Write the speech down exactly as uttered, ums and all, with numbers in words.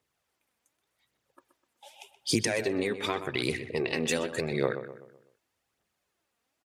He died in near poverty in Angelica, New York.